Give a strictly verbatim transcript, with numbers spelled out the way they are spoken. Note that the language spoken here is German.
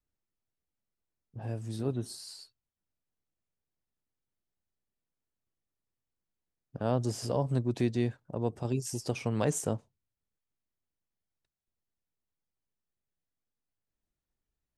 Hä, wieso das? Ja, das ist auch eine gute Idee. Aber Paris ist doch schon Meister.